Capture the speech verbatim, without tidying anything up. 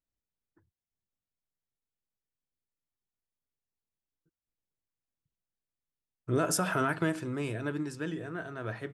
لا صح، انا معاك مية في المية. انا بالنسبه لي انا انا بحب